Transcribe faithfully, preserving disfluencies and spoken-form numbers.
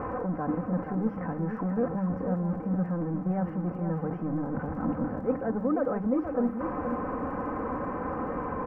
Und dann ist natürlich keine Schule und ähm, insofern sind sehr viele Kinder heute hier im Landratsamt unterwegs. Also wundert euch nicht, wenn